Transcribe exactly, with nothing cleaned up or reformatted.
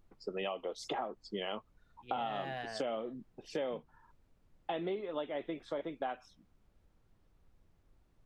so they all go scouts, you know? Yeah. Um, so, so, and maybe like, I think, so I think that's